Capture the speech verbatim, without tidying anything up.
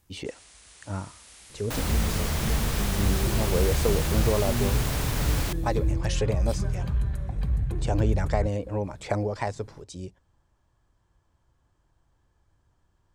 学啊，九几年的时候，那我也是我工作了就八九年快十年的时间了。全科医疗概念引入嘛，全国开始普及。